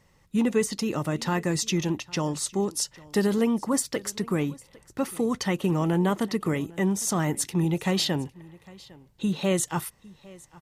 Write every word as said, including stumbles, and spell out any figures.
University of Otago student Joel Sports did a linguistics degree before taking on another degree in science communication. He has a